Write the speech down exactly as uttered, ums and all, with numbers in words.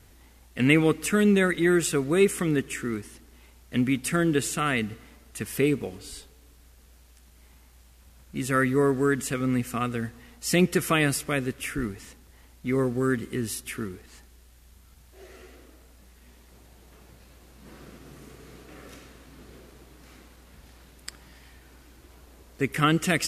And they will turn their ears away from the truth and be turned aside to fables. These are your words, Heavenly Father. Sanctify us by the truth. Your word is truth. The context